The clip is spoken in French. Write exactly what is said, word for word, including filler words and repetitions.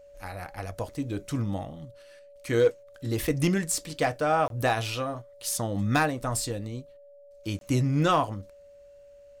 à la, à la portée de tout le monde, que l'effet démultiplicateur d'agents qui sont mal intentionnés est énorme.